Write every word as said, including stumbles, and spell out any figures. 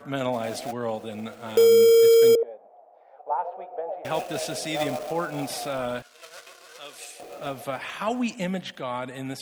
compartmentalized world, and um, it's been good. Last week, Benji helped us to see the importance uh, of, of uh, how we image God in this